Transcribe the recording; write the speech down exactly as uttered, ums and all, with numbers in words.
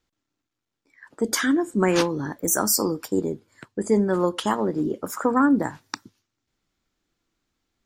The town of Myola is also located within the locality of Kuranda.